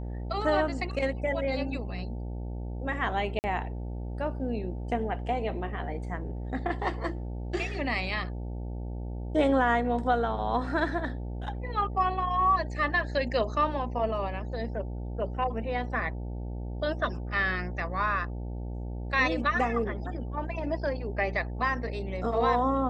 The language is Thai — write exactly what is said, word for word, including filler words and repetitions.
เออเพิ่มแต่ฉันก็แกแกควรเรียนยังอยู่ไหมมหาลัยแกอะก็คืออยู่จังหวัดใกล้กับมหาลัยฉัน เอ๊ะอยู่ไหนอ่ะเชียงรายมฟล ที่มปลฉันอะเคยเกือบเข้ามปลนะเคยเกือบเกือบเข้าวิทยาศาสตร์เครื่องสำอางแต่ว่าไกลนี่บ้าดังอยู่นคิดนะถึงพ่อแม่ไม่เคยอยู่ไกลจากบ้านตัวเองเลยอ๋อเพราะว่า